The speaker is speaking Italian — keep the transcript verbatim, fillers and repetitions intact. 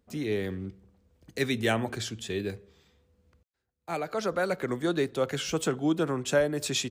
e, e vediamo che succede. Ah, la cosa bella che non vi ho detto è che su Social Good non c'è necessità